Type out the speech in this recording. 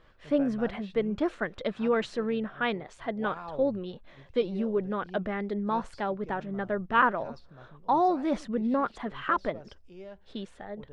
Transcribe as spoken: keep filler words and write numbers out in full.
Things would have been different if your Serene Highness had not told me that you would not abandon Moscow without another battle. All this would not have happened, he said.